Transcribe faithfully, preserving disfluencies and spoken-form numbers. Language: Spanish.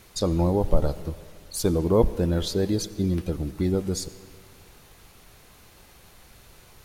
Gracias al nuevo aparato, se logró obtener series ininterrumpidas de